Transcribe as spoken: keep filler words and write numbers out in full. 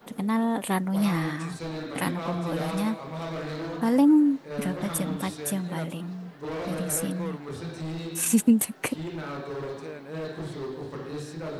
Kenal Ranonya, Rano Kombolonya paling berapa jam? Empat jam paling dari sini. Deket.